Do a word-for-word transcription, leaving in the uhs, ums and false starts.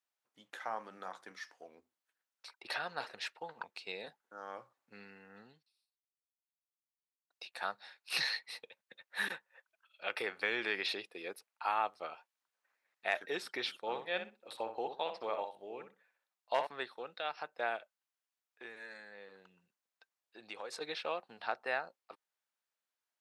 Die kamen nach dem Sprung. Die kamen nach dem Sprung, okay. Ja. Mhm. Die kamen... Okay, wilde Geschichte jetzt, aber er okay, ist gesprungen vom Hochhaus, wo er auch wohnt. Auf dem Weg runter hat er in, in die Häuser geschaut und hat er